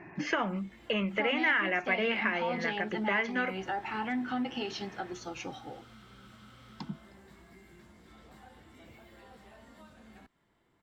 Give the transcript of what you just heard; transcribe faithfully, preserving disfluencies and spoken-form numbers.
Song entrena a la pareja en la capital norteamericana.